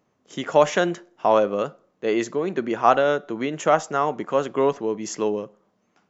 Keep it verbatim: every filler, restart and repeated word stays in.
He cautioned, however, that it's going to be harder to win trust now because growth will be slower